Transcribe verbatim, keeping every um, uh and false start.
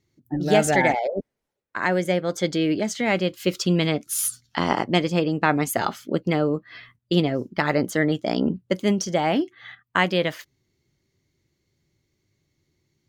yesterday, that. I was able to do, yesterday I did fifteen minutes uh, meditating by myself with no, you know, guidance or anything. But then today I did a